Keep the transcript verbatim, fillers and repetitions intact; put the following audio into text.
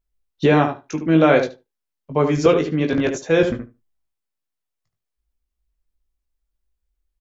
Ja, tut mir leid. Aber wie soll ich mir denn jetzt helfen?